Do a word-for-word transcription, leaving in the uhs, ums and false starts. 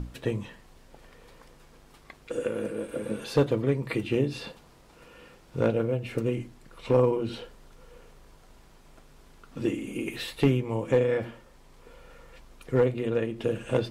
thing. A set of linkages that eventually close the steam or air regulator as